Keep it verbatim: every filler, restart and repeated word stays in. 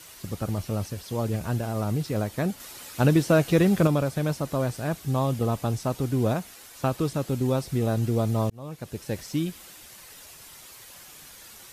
seputar masalah seksual yang Anda alami, silakan. Anda bisa kirim ke nomor S M S atau WhatsApp nol delapan satu dua satu satu dua sembilan dua nol nol, ketik seksi